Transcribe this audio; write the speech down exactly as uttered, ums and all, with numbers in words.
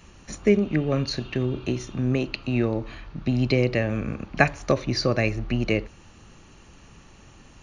thing you want to do is make your beaded um that stuff you saw that is beaded